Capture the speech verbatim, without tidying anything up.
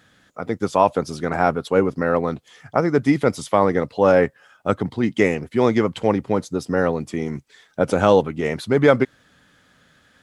I think this offense is going to have its way with Maryland. I think the defense is finally going to play a complete game. If you only give up twenty points to this Maryland team, that's a hell of a game. So maybe I'm being